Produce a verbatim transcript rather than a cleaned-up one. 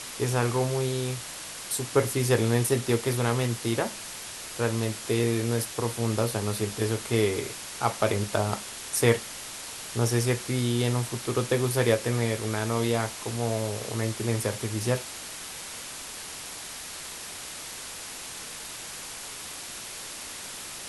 es algo muy superficial en el sentido que es una mentira, realmente no es profunda, o sea, no siente eso que aparenta ser. No sé si a ti en un futuro te gustaría tener una novia como una inteligencia artificial.